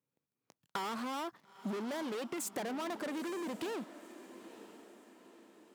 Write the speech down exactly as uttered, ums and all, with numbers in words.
ஆஹா, எல்லா லேட்டஸ்ட் தரமான கருவிகளும் இருக்கே.